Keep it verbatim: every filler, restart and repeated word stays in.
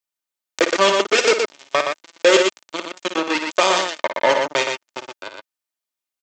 Accountability